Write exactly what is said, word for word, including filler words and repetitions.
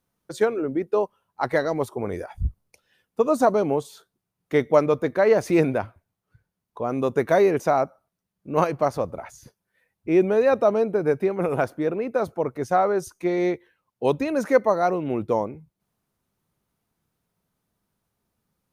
Lo invito a que hagamos comunidad. Todos sabemos que cuando te cae Hacienda, cuando te cae el S A T, no hay paso atrás. Inmediatamente te tiemblan las piernitas porque sabes que o tienes que pagar un multón,